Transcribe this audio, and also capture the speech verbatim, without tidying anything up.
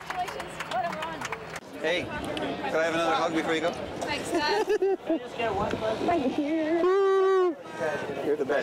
Hey, can I have another hug before you go? Thanks, Dad. Can I just get one? Thank you. You're the best.